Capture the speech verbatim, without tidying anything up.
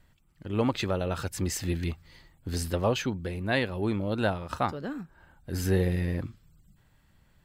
לא מקשיבה ללחץ מסביבי. וזה דבר שהוא בעיניי ראוי מאוד להערכה. תודה. זה...